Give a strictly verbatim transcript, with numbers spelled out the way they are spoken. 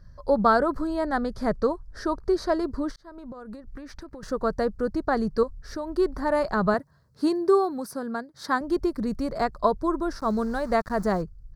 ও বারো ভূঁইয়া নামে খ্যাত শক্তিশালী ভূস্বামী বর্গের পৃষ্ঠপোষকতায় প্রতিপালিত সঙ্গীত ধারায় আবার হিন্দু ও মুসলমান সাঙ্গীতিক রীতির এক অপূর্ব সমন্বয় দেখা যায়।